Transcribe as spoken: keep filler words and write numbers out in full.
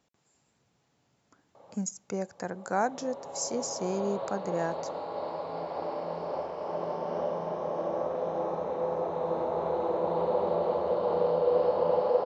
инспектор гаджет все серии подряд